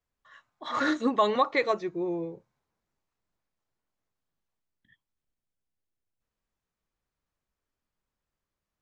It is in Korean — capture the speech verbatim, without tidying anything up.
막막해가지고.